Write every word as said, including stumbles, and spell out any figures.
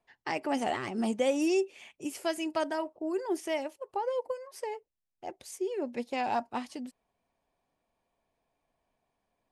Aí começaram, ai, mas daí, e se for assim pra dar o cu e não ser? Eu falei, pode dar o cu e não ser. É possível, porque a, a parte do.